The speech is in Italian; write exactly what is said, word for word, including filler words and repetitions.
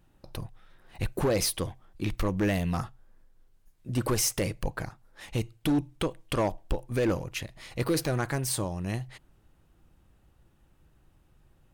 È questo il problema di quest'epoca. È tutto troppo veloce. E questa è una canzone